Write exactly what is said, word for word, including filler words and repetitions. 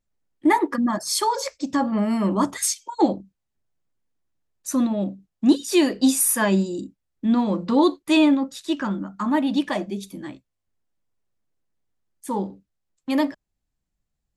なんかまあ正直多分私もそのにじゅういっさいの童貞の危機感があまり理解できてない。そう。いやなんか